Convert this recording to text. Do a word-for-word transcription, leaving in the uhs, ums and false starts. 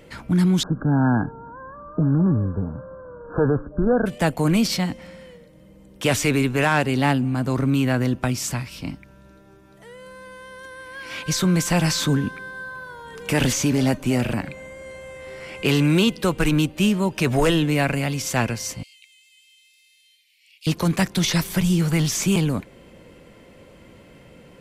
Una música humilde, se despierta con ella, que hace vibrar el alma dormida del paisaje. Es un mesar azul que recibe la tierra, el mito primitivo que vuelve a realizarse. El contacto ya frío del cielo